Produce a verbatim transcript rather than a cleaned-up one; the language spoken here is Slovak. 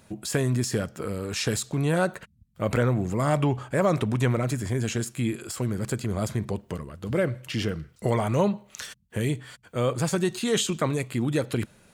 sedemdesiatšesť nejak pre novú vládu a ja vám to budem v rámci tej sedemdesiatšesť svojimi dvadsiatimi hlasmi podporovať. Dobre? Čiže Olano, hej, v zásade tiež sú tam nejakí ľudia, ktorí